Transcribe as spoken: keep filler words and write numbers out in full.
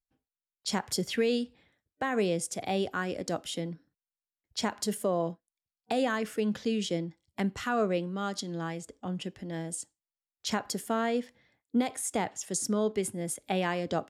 Chapter three, Barriers to A I Adoption. Chapter four, A I for Inclusion, Empowering Marginalised Entrepreneurs. Chapter five, Next Steps for Small Business A I Adoption.